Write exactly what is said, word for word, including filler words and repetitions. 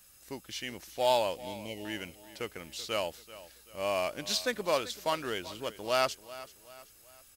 Fukushima fallout, and he never even took it himself. Uh, and just think about his fundraisers. What, the last